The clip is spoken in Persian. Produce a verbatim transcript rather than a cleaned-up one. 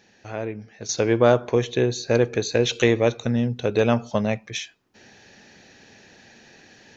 حریم حسابی باید پشت سر پسرش غیبت کنیم تا دلم خنک بشه.